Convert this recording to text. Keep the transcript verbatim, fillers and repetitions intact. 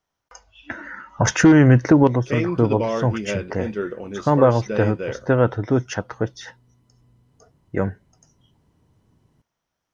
Орчин үеийн мэдлэг боловсруулахгүй боловсон хүчинтэй, зохион байгуулалтын хувьд бусдыгаа төлөөж чадах бич юм.